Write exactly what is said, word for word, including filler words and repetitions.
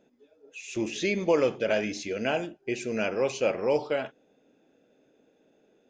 Su símbolo tradicional es una rosa roja.